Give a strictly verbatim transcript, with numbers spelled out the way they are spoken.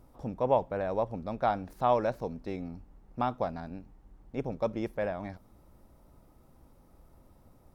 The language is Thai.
ผมก็บอกไปแล้วว่าผมต้องการเศร้าและสมจริงมากกว่านั้นนี่ผมก็บรีฟไปแล้วไงครับ